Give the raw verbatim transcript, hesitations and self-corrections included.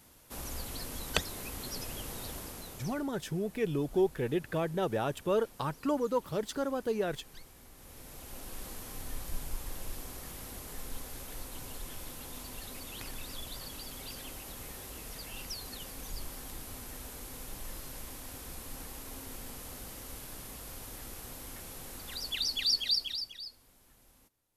મૂંઝવણમાં છું કે લોકો ક્રેડિટ કાર્ડના વ્યાજ પર આટલો બધો ખર્ચ કરવા તૈયાર છે.